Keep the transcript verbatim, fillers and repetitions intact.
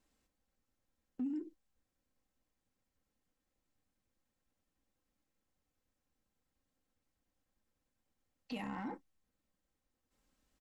Ujú. Ya.